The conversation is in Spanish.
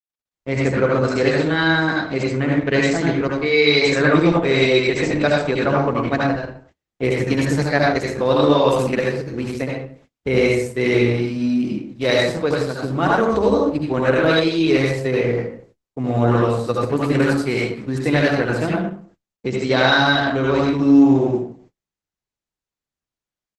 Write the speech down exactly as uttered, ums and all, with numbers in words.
Este, pero cuando si eres una, es una empresa, yo creo que será lo mismo que, que es en mi caso, que yo trabajo por mi cuenta. Este, tienes que sacar este, todos los ingresos que tuviste, este, y ya eso pues a sumarlo todo y ponerlo ahí, este, como los, los tipos de ingresos que tuviste en la declaración, este, ya luego ahí tú